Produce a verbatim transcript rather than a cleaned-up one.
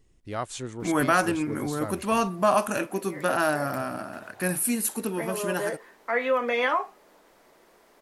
وبعد الم... وكنت بقعد بقى اقرا الكتب بقى. كان في كتب ما بفهمش منها حاجه. Are you a male?